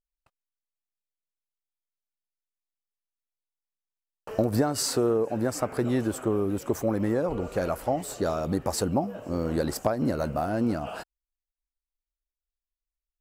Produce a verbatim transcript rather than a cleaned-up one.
On vient s'imprégner de, ce que, de ce que font les meilleurs, donc il y a la France, il y a, mais pas seulement, euh, il y a l'Espagne, il y a l'Allemagne.